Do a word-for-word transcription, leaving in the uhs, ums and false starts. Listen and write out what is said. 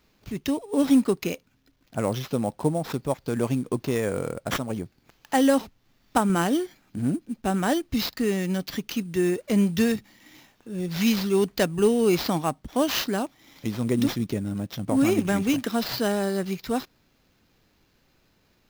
plutôt au rink hockey. Alors justement, comment se porte le rink hockey euh, à Saint-Brieuc? Alors, pas mal, mmh. pas mal, puisque notre équipe de N deux euh, vise le haut de tableau et s'en rapproche là. Et ils ont gagné Donc, ce week-end un match important. Oui, ben oui, grâce à la victoire